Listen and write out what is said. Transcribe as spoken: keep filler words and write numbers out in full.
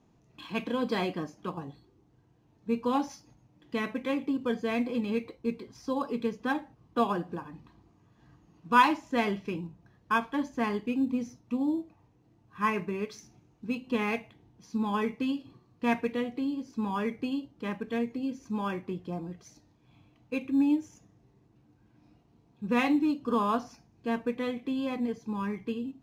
heterozygous tall, because capital T present in it, it so it is the tall plant. By selfing, after selfing these two hybrids, we get small t, capital T, small t, capital T, small t gametes. It means when we cross capital T and small t,